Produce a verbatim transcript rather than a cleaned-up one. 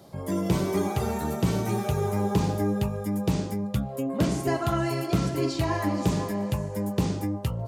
Мы с тобою не встречались